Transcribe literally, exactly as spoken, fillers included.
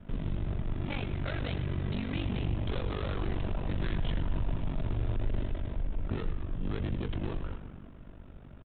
Hey, Irving, do you read me? Tyler, I read. I read you. Good. You ready to get to work?